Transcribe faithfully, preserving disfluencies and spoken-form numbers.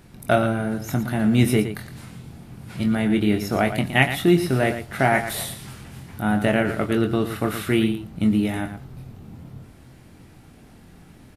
uh, some kind of music in my videos. So I can actually select tracks uh, that are available for free in the app.